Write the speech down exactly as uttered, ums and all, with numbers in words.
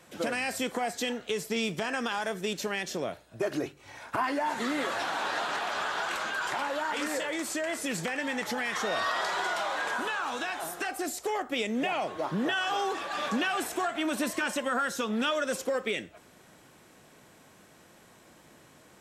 Can I ask you a question? Is the venom out of the tarantula? Deadly. I am here. I am are, you, here. Are you serious? There's venom in the tarantula? No, that's that's a scorpion. No, yeah, yeah, no, yeah. no scorpion was discussed at rehearsal. No to the scorpion.